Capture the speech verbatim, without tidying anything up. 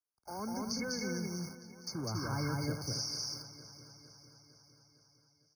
On the journey to a higher place.